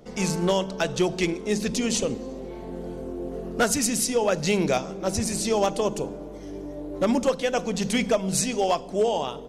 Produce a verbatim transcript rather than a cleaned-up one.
is not a joking institution. Na sisi sio wajinga, na sisi sio watoto. Na mtu akienda kujitwika mzigo wa kuoa